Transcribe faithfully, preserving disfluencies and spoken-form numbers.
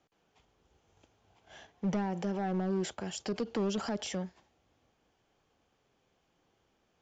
да давай малышка что то тоже хочу